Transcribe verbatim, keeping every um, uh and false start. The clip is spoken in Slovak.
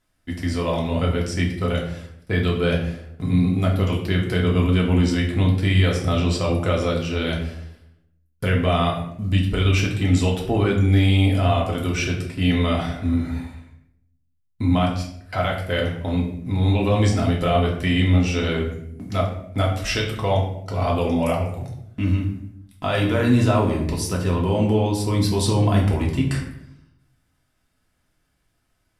kritizoval mnohé veci, ktoré v tej dobe, na ktorú v tej dobe ľudia boli zvyknutí, a snažil sa ukázať, že treba byť predovšetkým zodpovedný a predovšetkým mať charakter. On, on bol veľmi známy práve tým, že nad, nad všetko kládol morálku. Mm-hmm. Aj verejný záujem v podstate, lebo on bol svojím spôsobom aj politik.